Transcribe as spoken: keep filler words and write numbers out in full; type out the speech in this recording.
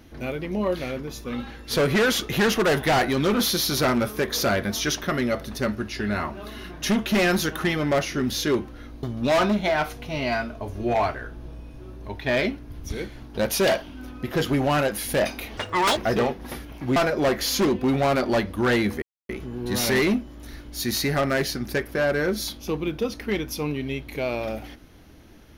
Not anymore, not in this thing. So here's here's what I've got. You'll notice this is on the thick side. It's just coming up to temperature now. Two cans of cream of mushroom soup, one half can of water. Okay? That's it? That's it. Because we want it thick. All right. I don't, we want it like soup. We want it like gravy. Do you right. see? So you see how nice and thick that is? So, but it does create its own unique... Uh